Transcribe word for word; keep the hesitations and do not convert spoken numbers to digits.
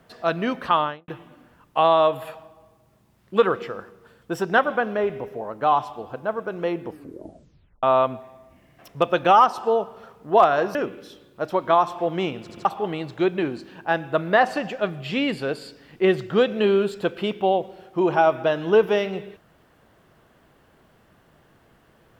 a new kind of literature. This had never been made before. A gospel had never been made before. Um, but the gospel was news. That's what gospel means. Gospel means good news. And the message of Jesus is good news to people who have been living